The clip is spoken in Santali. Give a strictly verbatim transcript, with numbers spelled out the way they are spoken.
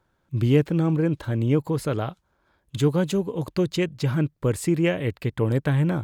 ᱵᱷᱤᱭᱮᱛᱱᱟᱢ ᱨᱮᱱ ᱛᱷᱟᱹᱱᱤᱭᱚ ᱠᱚ ᱥᱟᱞᱟᱜ ᱡᱳᱜᱟᱡᱳᱜ ᱚᱠᱛᱚ ᱪᱮᱫ ᱡᱟᱦᱟᱱ ᱯᱟᱹᱨᱥᱤ ᱨᱮᱭᱟᱜ ᱮᱴᱠᱮᱴᱚᱬᱮ ᱛᱟᱦᱮᱱᱟ ?